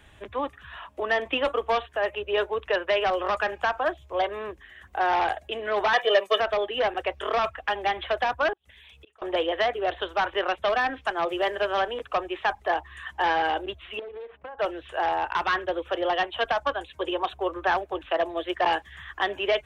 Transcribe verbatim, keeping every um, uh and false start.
Una antiga proposta que hi havia hagut que es deia el rock en tapes, l'hem eh, innovat i l'hem posat al dia amb aquest rock enganxa tapes i com deies, eh, diversos bars i restaurants, tant el divendres a la nit com dissabte eh, migdia i vespre, doncs, eh, a banda d'oferir la ganxa tapa, doncs podíem escoltar un concert amb música en directe